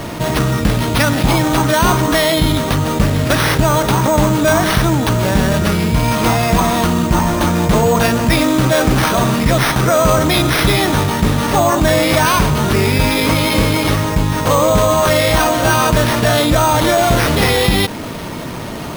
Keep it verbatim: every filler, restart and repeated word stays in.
kan hindra mig, för snart kommer solen igen. Och den vinden som just rör min kind får mig att le. Och i allra bästa jag gör det.